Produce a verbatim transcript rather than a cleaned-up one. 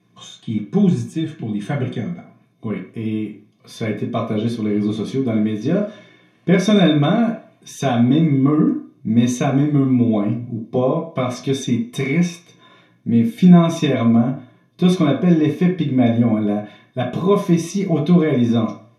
ce qui est positif pour les fabricants d'armes. Oui, et ça a été partagé sur les réseaux sociaux, dans les médias. Personnellement, ça m'émeut, mais ça m'émeut moins, ou pas, parce que c'est triste, mais financièrement, tout ce qu'on appelle l'effet Pygmalion, la, la prophétie autoréalisante.